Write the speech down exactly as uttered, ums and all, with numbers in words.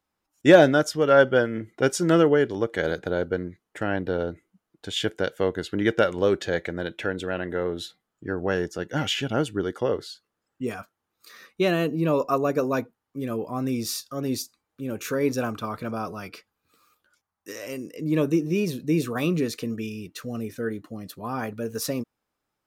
Yeah, and that's what I've been, that's another way to look at it that I've been trying to to shift that focus. When you get that low tick and then it turns around and goes your way, it's like, oh shit, I was really close. Yeah. Yeah, and you know, I like it like, you know, on these on these, you know, trades that I'm talking about, like, and, and you know, the, these these ranges can be twenty, thirty points wide, but at the same